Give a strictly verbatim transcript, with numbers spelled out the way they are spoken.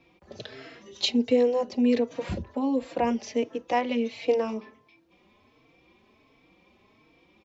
чемпионат мира по футболу франция италия финал